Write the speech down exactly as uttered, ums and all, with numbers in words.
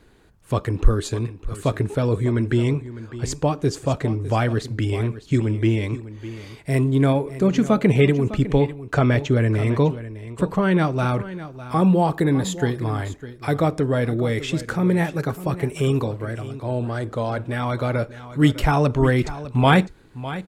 fucking person, fucking person, a fucking fellow fucking human, being. Fellow human being. I spot this fucking this virus fucking being, virus human being. Human being. And you know, and, don't you, you know, fucking hate it when people when come at you at an angle? At an angle? For crying out loud, crying out loud I'm walking in I'm a straight line. A straight line. I got the right of way. She's right coming away. at like a fucking angle, right? I'm like, oh my God, now I gotta recalibrate my... my